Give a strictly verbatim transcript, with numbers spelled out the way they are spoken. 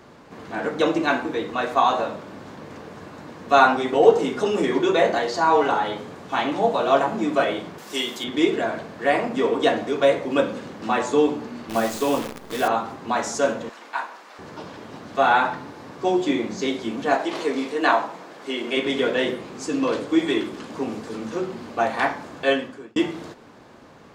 À, rất giống tiếng Anh quý vị, my father. Và người bố thì không hiểu đứa bé tại sao lại hoảng hốt và lo lắng như vậy, thì chỉ biết là ráng dỗ dành đứa bé của mình, my son, my son, nghĩa là my son trong tiếng Anh. Và câu chuyện sẽ diễn ra tiếp theo như thế nào thì ngay bây giờ đây xin mời quý vị cùng thưởng thức bài hát El Kherdib.